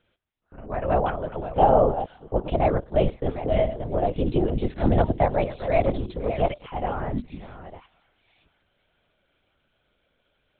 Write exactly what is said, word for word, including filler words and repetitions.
Where do I want to live with those? What can I replace them with? And what I can do, and just coming up with that right strategy to get it head on.